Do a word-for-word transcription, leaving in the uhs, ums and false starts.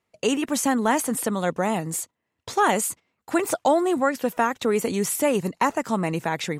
eighty percent less than similar brands. Plus, Quince only works with factories that use safe and ethical manufacturing